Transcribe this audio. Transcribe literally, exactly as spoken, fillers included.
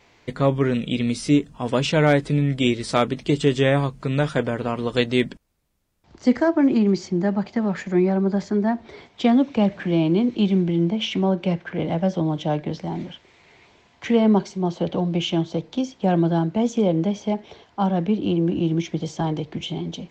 Dekabrın iyirmisi hava şəraitinin qeyri-sabit keçəcəyi haqqında xəbərdarlıq edib. Dekabrın iyirmisində Bakıda və Abşeron yarımadasında cənub-qərb küləyinin iyirmi birində şimal-qərb küləyi əvəz olunacağı gözlənilir. Küləyin maksimal sürəti on beş on səkkiz, yarımadanın bəzi yerlərində isə arabir iyirmi iyirmi üç metr saniyədə güclənəcək.